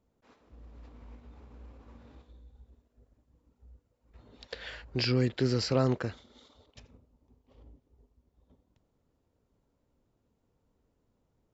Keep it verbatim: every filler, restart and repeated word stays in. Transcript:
джой ты засранка